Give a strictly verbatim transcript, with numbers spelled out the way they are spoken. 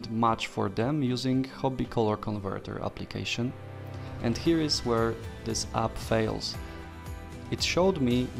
match for them using Hobby Color Converter application. And here is where this app fails. It showed me